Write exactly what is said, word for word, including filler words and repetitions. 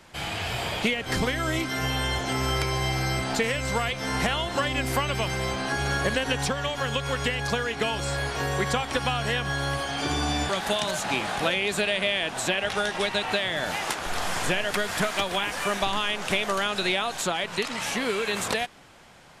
He had Cleary to his right, Helm right in front of him. And then the turnover, and look where Dan Cleary goes. We talked about him. Rafalski plays it ahead. Zetterberg with it there. Zetterberg took a whack from behind, came around to the outside, didn't shoot, instead